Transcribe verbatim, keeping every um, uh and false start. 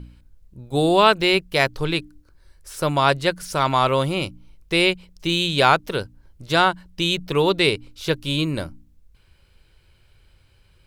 गोवा दे Catholic समाजक समारोहें ते तीयात्र जां तीत्रो दे शकीन न।